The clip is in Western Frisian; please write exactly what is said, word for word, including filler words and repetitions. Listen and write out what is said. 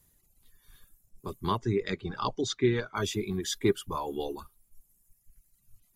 Wat moatte je ek yn Appelskea as je yn de skipsbou wolle?